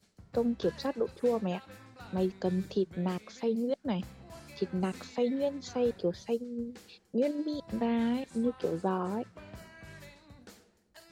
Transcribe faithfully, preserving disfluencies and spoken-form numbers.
Tông kiểm soát độ chua mày ạ. Mày cần thịt nạc xay nhuyễn này. Thịt nạc xay nhuyễn, xay kiểu xay nhuyễn mịn ra ấy, như kiểu giò ấy.